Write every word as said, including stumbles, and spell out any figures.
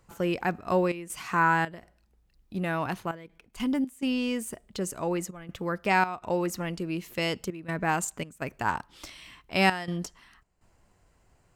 I've always had, you know, athletic tendencies, just always wanting to work out, always wanting to be fit, to be my best, things like that. And